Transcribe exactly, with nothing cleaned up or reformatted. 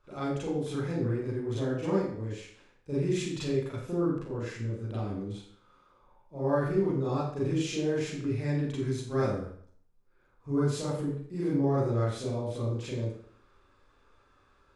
I told Sir Henry that it was our joint wish that he should take a third portion of the diamonds, or if he would not, that his share should be handed to his brother, who had suffered even more than ourselves on the chance